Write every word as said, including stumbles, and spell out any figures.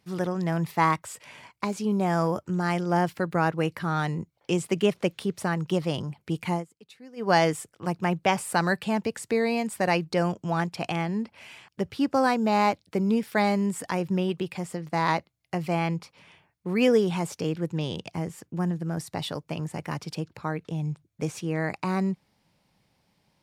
little-known facts. As you know, my love for BroadwayCon is the gift that keeps on giving, because it truly was like my best summer camp experience that I don't want to end. The people I met, the new friends I've made because of that event really has stayed with me as one of the most special things I got to take part in this year. And